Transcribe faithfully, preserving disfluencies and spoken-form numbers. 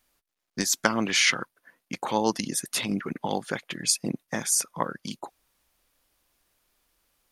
This bound is sharp. Equality is attained when all vectors in S are equal.